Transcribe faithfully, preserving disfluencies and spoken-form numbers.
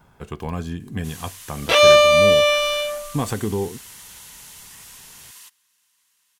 ちょっと同じ目にあったんだけれども、まあ先ほど